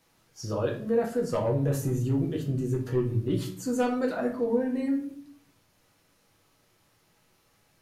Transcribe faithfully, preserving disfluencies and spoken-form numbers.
Sollten wir dafür sorgen, dass diese Jugendlichen diese Pillen nicht zusammen mit Alkohol nehmen?